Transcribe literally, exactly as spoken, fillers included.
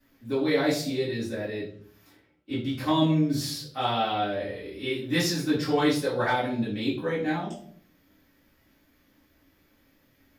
the way I see it is that it it becomes uh, it, this is the choice that we're having to make right now.